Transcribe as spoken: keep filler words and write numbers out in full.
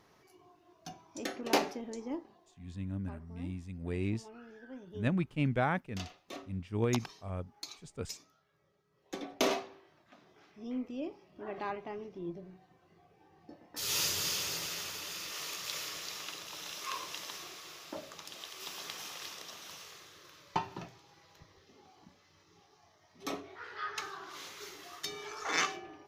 using them in amazing ways. And then we came back and enjoyed uh, just a